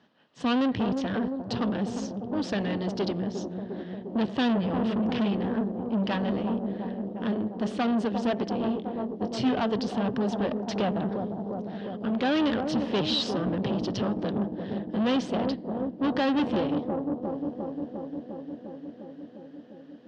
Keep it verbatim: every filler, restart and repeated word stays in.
Simon Peter, Thomas, also known as Didymus, Nathanael from Cana in Galilee, and the sons of Zebedee, the two other disciples, were together. "I'm going out to fish," Simon Peter told them, and they said, "We'll go with you."